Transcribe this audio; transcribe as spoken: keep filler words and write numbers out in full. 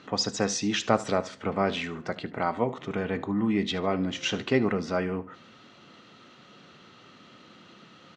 Po secesji Staatsrat wprowadził takie prawo, które reguluje działalność wszelkiego rodzaju